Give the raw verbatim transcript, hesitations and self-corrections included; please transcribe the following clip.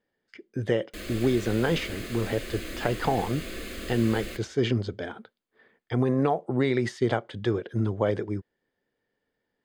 that we as a nation will have to take on and make decisions about. And we're not really set up to do it in the way that we